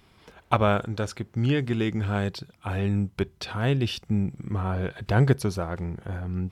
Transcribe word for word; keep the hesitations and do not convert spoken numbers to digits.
Aber das gibt mir Gelegenheit, allen Beteiligten mal Danke zu sagen. Ähm,